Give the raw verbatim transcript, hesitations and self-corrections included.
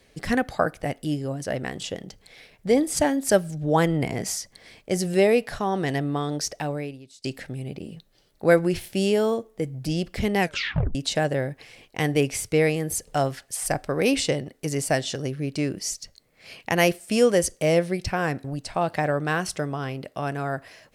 You kind of park that ego, as I mentioned. This sense of oneness is very common amongst our A D H D community, where we feel the deep connection with each other and the experience of separation is essentially reduced. And I feel this every time we talk at our mastermind on our